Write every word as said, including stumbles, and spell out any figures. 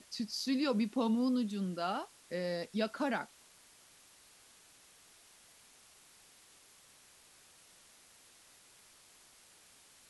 tütsülüyor bir pamuğun ucunda e, yakarak.